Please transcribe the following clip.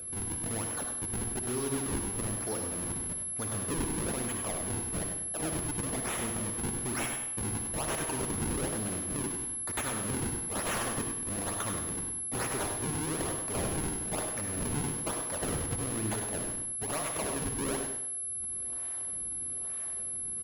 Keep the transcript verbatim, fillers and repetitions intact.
Point. Ability is important. When you do things like bicycle determine what's happening and what's coming. It's like you like that, like and like that, without starting to do it.